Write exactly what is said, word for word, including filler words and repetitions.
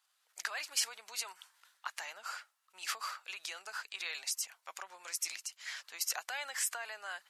Говорить мы сегодня будем о тайнах, мифах, легендах и реальности. Попробуем разделить. То есть о тайнах Сталина